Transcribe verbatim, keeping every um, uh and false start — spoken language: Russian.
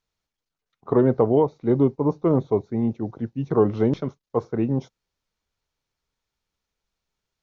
Кроме того, следует по достоинству оценить и укрепить роль женщин в посредничестве